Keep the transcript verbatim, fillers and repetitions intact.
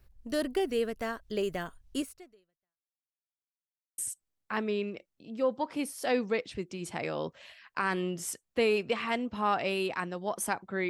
దుర్గ దేవత లేదా ఇష్ట దేవత. I mean, your book is so rich with detail, and the the hen party and the WhatsApp group